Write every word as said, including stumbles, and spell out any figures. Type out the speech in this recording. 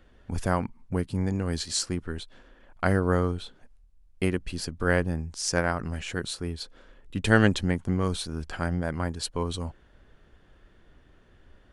Without waking the noisy sleepers, I arose, ate a piece of bread, and set out in my shirt sleeves, determined to make the most of the time at my disposal.